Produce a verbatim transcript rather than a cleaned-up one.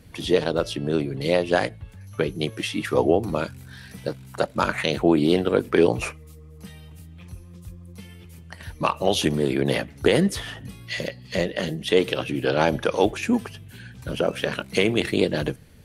te zeggen dat ze miljonair zijn. Ik weet niet precies waarom, maar dat, dat maakt geen goede indruk bij ons. Maar als u miljonair bent, en, en zeker als u de ruimte ook zoekt, dan zou ik zeggen, emigreer naar de